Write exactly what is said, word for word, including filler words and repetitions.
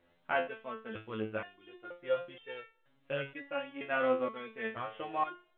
حد فاصله پل زنگوله‌تا سیاه‌فیشه، تراک سنگین در آزادراه تهران شمال